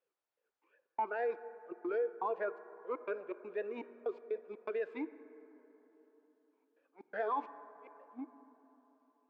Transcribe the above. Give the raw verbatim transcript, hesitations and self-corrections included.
Weiß und Löwen aufwärts rücken, werden wir nie herausfinden, wer wir sind. Und hör auf,